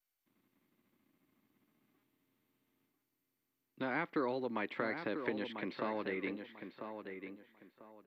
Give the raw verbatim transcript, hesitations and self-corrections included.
Now, after all of my tracks have finished consolidating, consolidating, consolidating.